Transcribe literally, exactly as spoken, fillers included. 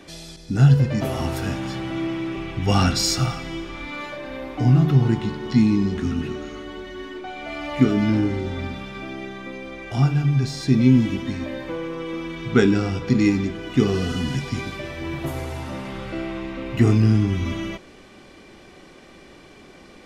Nerede bir afet varsa ona doğru gittiğin görülür. Gönlüm alemde senin gibi bela dileyeni görmedim. Gönlüm